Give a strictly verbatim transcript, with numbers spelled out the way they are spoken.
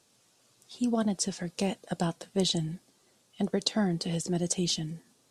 He wanted to forget about the vision and return to his meditation.